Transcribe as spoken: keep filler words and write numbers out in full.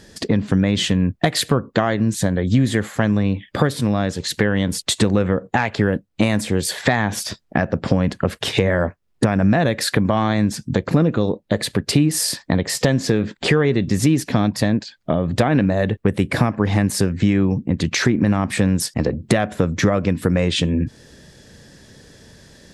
information, expert guidance, and a user-friendly, personalized experience to deliver accurate answers fast at the point of care. Dynametics combines the clinical expertise and extensive curated disease content of Dynamed with the comprehensive view into treatment options and a depth of drug information.